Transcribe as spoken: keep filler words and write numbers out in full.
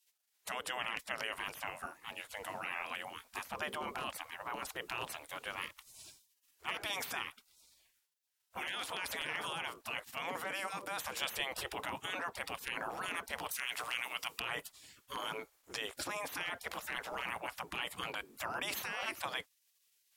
Go do it after the event's over, and you can go right all you want. That's what they do in Belgium. Everybody wants to be Belgian. Go do that. That being said, when I was watching, I have a lot of like phone video of this, of just seeing people go under, people trying to run it, people trying to run it with the bike on the clean side, people trying to run it with the bike on the dirty side, so they